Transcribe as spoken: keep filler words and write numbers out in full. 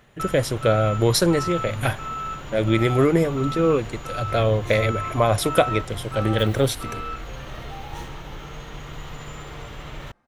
Itu kayak suka bosen gak sih kayak ah lagu ini mulu nih yang muncul gitu atau kayak malah suka gitu suka dengerin terus gitu.